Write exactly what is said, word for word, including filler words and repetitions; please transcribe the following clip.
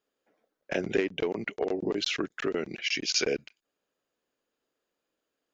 "And they don't always return," she said.